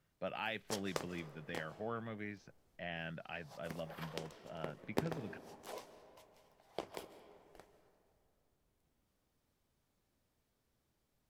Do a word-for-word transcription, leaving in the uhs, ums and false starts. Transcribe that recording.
but I fully believe that they are horror movies, and I I love them both uh, because of the.